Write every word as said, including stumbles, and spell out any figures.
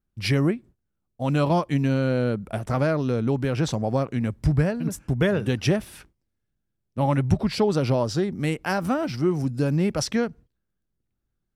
Jerry. On aura une... À travers le, l'aubergiste, on va avoir une poubelle, une petite poubelle de Jeff. Donc, on a beaucoup de choses à jaser. Mais avant, je veux vous donner... Parce que